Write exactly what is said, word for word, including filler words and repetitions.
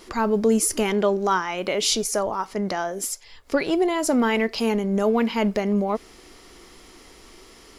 Probably Scandal lied, as she so often does, for even as a minor canon no one had been more